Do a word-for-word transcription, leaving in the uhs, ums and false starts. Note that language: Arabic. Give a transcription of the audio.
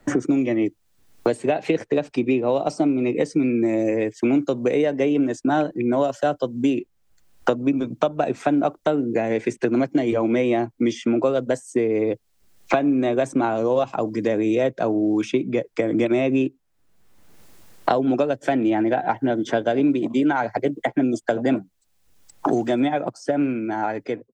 في فنون جميله، بس لا في اختلاف كبير. هو اصلا من الاسم ان فنون تطبيقيه جاي من اسمها ان هو فيها تطبيق تطبيق بنطبق الفن اكتر في استخداماتنا اليوميه، مش مجرد بس فن رسم على لوح او جداريات او شيء جمالي او مجرد فن يعني. لا احنا شغالين بايدينا على حاجات احنا بنستخدمها، وجميع الاقسام على كده.